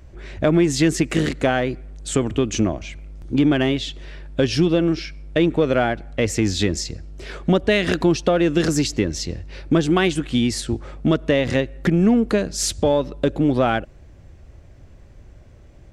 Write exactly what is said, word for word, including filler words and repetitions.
É uma exigência que recai sobre todos nós. Guimarães ajuda-nos a enquadrar essa exigência. Uma terra com história de resistência, mas mais do que isso, uma terra que nunca se pode acomodar